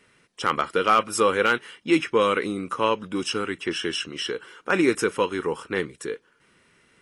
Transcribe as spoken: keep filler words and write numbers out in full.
چند وقت قبل ظاهراً یک بار این کابل دچار کشش میشه ولی اتفاقی رخ نمیده.